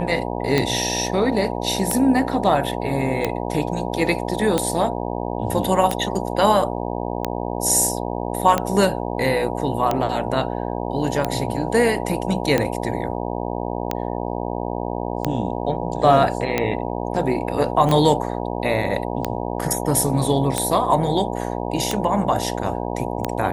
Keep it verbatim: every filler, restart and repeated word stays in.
Yani e, şöyle çizim ne kadar e, teknik gerektiriyorsa Hı hı. fotoğrafçılıkta s- farklı e, kulvarlarda olacak şekilde teknik gerektiriyor. Hmm. Onun da Evet. e, tabii e, analog e, Hı hı. kıstasınız olursa analog işi bambaşka teknikler